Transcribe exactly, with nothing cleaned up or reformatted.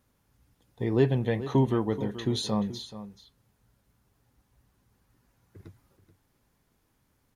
They live in Vancouver with their two sons.